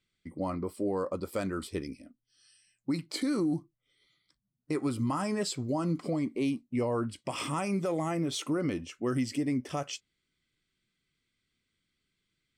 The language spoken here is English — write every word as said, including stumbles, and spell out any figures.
week one before a defender's hitting him. Week two, it was minus one point eight yards behind the line of scrimmage where he's getting touched.